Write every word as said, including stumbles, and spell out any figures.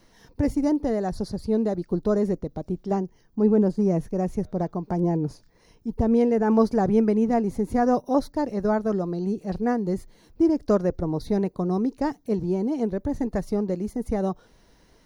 Presidente de la Asociación de Avicultores de Tepatitlán, muy buenos días, gracias por acompañarnos. Y también le damos la bienvenida al licenciado Óscar Eduardo Lomelí Hernández, director de Promoción Económica, él viene en representación del licenciado